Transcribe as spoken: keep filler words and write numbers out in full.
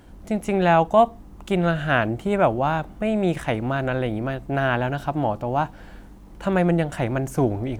จริงๆแล้วก็กินอาหารที่แบบว่าไม่มีไขมันอะไรอย่างนี้มานานแล้วนะครับหมอแต่ว่าทำไมมันยังไขมันสูงอยู่อีก